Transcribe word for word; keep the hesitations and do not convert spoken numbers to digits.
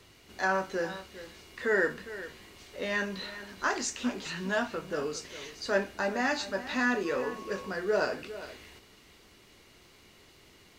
out at the curb. And I just can't get enough of those. So I, I matched my patio with my rug.